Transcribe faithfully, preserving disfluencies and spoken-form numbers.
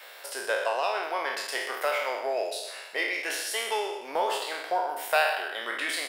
that allowing women to take professional roles may be the single most important factor in reducing